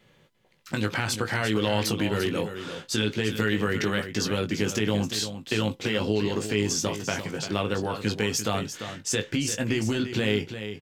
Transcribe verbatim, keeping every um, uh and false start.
And their pass per carry will also be very low, so they'll play very, very direct as well, because they don't they don't play a whole lot of phases off the back of it. A lot of their work is based on set piece, and they will play